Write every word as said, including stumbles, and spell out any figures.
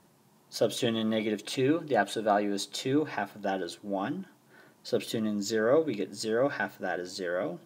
Substituting in negative two, the absolute value is two, half of that is one. Substituting in zero, we get zero, half of that is zero.